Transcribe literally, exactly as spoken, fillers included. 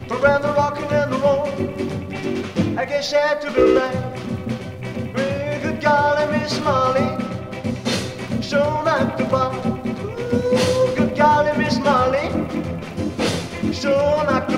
Around the rocking and the roll, I get sad to the night. Really good golly, Miss Molly, show like the bar. Good golly, Miss Molly, show like the